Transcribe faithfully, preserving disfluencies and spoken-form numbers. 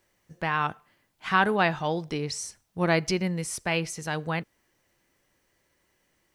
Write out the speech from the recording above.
about how do I hold this? What I did in this space is I went